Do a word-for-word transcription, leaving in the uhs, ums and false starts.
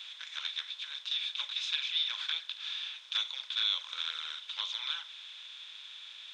récapitulatif. Donc il s'agit en fait d'un compteur euh, trois en un.